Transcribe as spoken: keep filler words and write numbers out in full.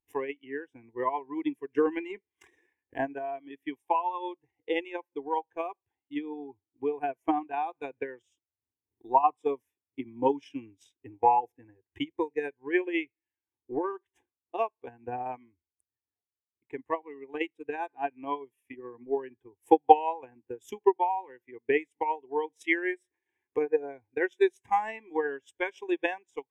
for eight years, and we're all rooting for Germany. And um, if you followed any of the World Cup, you will have found out that there's lots of emotions involved in it. People get really worked up, and um, you can probably relate to that. I don't know if you're more into football and the Super Bowl, or if you're baseball, the World Series. But uh, there's this time where special events